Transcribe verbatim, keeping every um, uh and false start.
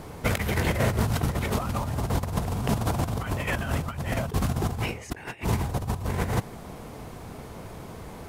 Right there, honey, right there. He's moving.